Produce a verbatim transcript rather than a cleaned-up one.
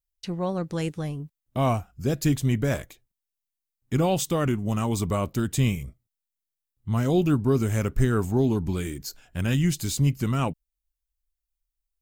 to rollerblading. Ah, that takes me back. It all started when I was about thirteen. My older brother had a pair of rollerblades, and I used to sneak them out